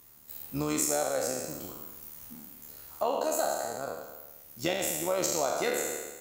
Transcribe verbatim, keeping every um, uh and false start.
Ну и своеобразие культуры. А у казахской народа я не сомневаюсь, что отец